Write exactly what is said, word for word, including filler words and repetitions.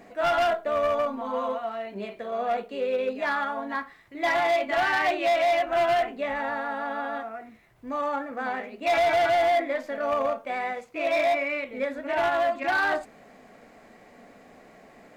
Котому не токи явна, лайдає варгян. Мон варгель срок те спель, лес грауджас.